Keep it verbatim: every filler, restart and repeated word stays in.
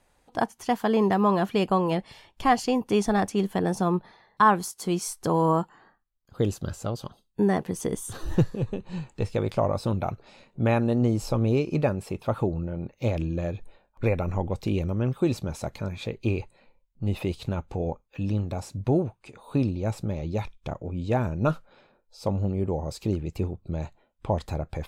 Att träffa Linda många fler gånger. Kanske inte i sådana här tillfällen som arvstvist och skilsmässa och så. Nej, precis. Det ska vi klara oss undan. Men ni som är i den situationen eller redan har gått igenom en skilsmässa kanske är nyfikna på Lindas bok Skiljas med hjärta och hjärna, som hon ju då har skrivit ihop med parterapeut